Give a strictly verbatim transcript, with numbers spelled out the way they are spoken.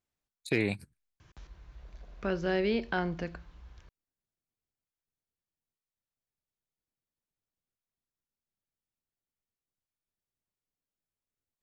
Sí. Позови Антек.